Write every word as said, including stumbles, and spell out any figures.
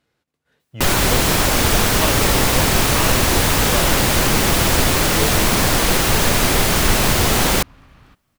You